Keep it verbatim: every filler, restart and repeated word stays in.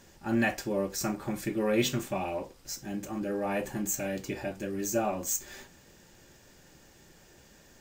a network, some configuration files, and on the right hand side you have the results.